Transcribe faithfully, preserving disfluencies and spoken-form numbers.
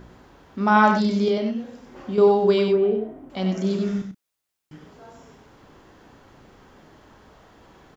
Mah Li Lian, Yeo Wei Wei, and Lim